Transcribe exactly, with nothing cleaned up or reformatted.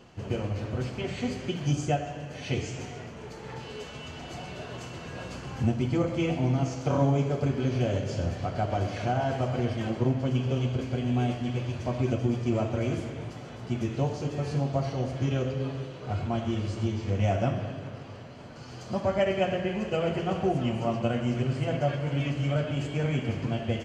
В первом же прыжке шесть пятьдесят шесть. На пятерке у нас тройка приближается. Пока большая по-прежнему группа, никто не предпринимает никаких попыток уйти в отрыв. Кибиток, судя по всему, пошел вперед. Ахмадиев здесь же рядом. Но пока ребята бегут, давайте напомним вам, дорогие друзья, как выглядит европейский рейтинг на пять.